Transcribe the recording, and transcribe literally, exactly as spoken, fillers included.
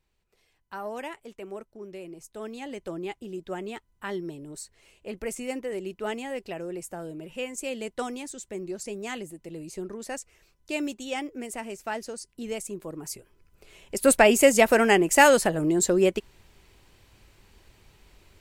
Ahora el temor cunde en Estonia, Letonia y Lituania al menos. El presidente de Lituania declaró el estado de emergencia y Letonia suspendió señales de televisión rusas que emitían mensajes falsos y desinformación. Estos países ya fueron anexados a la Unión Soviética.